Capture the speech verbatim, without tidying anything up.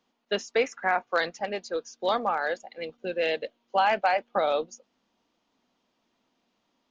The spacecraft were intended to explore Mars and included flyby probes,